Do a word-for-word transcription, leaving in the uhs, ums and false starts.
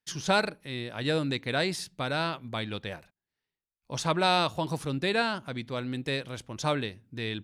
usar eh, allá donde queráis para bailotear. Os habla Juanjo Frontera, habitualmente responsable del